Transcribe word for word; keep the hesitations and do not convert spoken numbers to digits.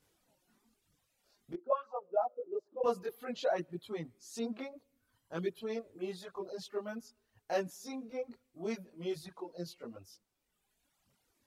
Because of that, the scholars differentiate between singing and between musical instruments and singing with musical instruments.